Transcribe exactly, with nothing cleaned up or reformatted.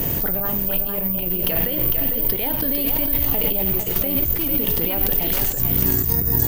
Programinė įranga veikia taip, kaip turėtų veikti, ar elgiasi taip, kaip ir turėtų elgtis.